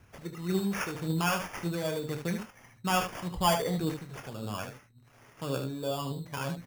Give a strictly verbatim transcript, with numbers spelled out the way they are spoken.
the green shooting mouse to the only difference. Mouse required indoor to be still alive for a long time.